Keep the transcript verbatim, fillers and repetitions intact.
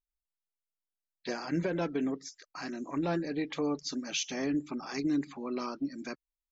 Der Anwender benutzt einen Online-Editor zum Erstellen von eigenen Vorlagen im Web.